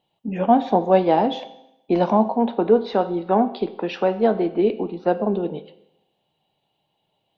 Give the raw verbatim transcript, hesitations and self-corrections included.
Durant son voyage, il rencontre d'autres survivants qu'il peut choisir d'aider ou les abandonner.